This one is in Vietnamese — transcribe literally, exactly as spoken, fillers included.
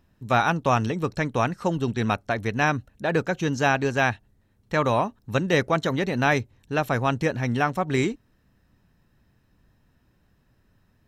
và an toàn lĩnh vực thanh toán không dùng tiền mặt tại Việt Nam đã được các chuyên gia đưa ra. Theo đó, vấn đề quan trọng nhất hiện nay là phải hoàn thiện hành lang pháp lý